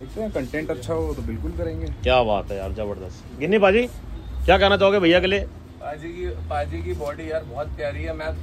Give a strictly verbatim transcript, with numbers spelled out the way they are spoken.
देखते हैं कंटेंट अच्छा हो तो बिल्कुल करेंगे। क्या बात है यार, जबरदस्त। गिन्नी पाजी क्या कहना चाहोगे भैया के लिए? पाजी की पाजी की बॉडी यार बहुत प्यारी है। मैं